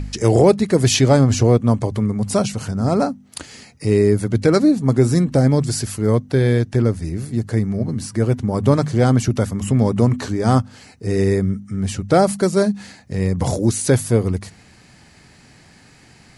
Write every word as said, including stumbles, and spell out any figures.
אירוטיקה ושירה עם המשוררת נועם פרטון במוצ"ש וכן הלאה. ובתל אביב, מגזין טיימאוט וספריות תל אביב יקיימו במסגרת מועדון הקריאה המשותף. הם עשו מועדון קריאה משותף כזה, בחרו ספר